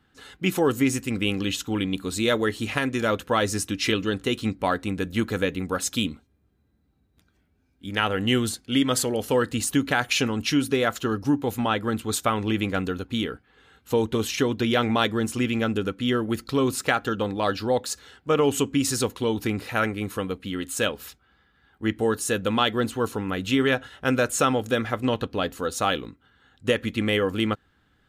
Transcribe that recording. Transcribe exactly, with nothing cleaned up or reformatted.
Before visiting the English school in Nicosia, where he handed out prizes to children taking part in the Duke of Edinburgh scheme. In other news, Limassol authorities took action on Tuesday after a group of migrants was found living under the pier. Photos showed the young migrants living under the pier with clothes scattered on large rocks, but also pieces of clothing hanging from the pier itself. Reports said the migrants were from Nigeria and that some of them have not applied for asylum. Deputy Mayor of Lima